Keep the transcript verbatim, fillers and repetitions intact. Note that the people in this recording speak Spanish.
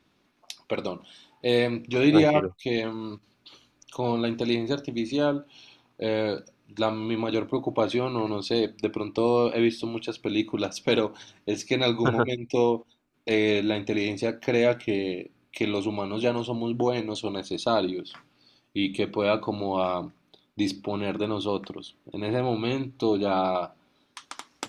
Perdón. Eh, yo diría Tranquilo. que mm, con la inteligencia artificial, eh, la, mi mayor preocupación, o no sé, de pronto he visto muchas películas, pero es que en algún momento eh, la inteligencia crea que, que los humanos ya no somos buenos o necesarios y que pueda como a disponer de nosotros. En ese momento ya